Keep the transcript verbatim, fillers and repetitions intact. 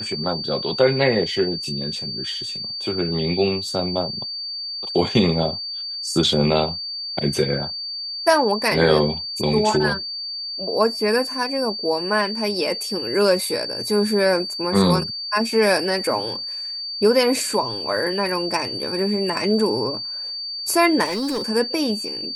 血脉比较多，但是那也是几年前的事情了，就是民工三漫嘛，火影啊、死神啊、海贼啊，但我感觉还有龙珠啊。我觉得他这个国漫他也挺热血的，就是怎么说呢？嗯他是那种有点爽文儿那种感觉吧，就是男主虽然男主他的背景